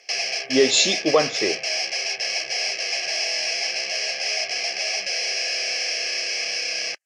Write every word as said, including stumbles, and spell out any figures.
I així ho van fer.